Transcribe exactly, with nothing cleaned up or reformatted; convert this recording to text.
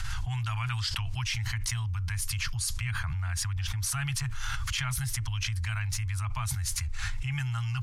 Он добавил, что очень хотел бы достичь успеха на сегодняшнем саммите, в частности, получить гарантии безопасности. Именно на